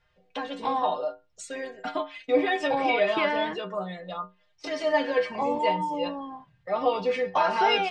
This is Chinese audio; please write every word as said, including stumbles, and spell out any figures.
但是挺好的，哦、所以有些人觉得可以原谅，有些人觉得不能原谅。所以现在就在重新剪辑，哦、然后就是把它的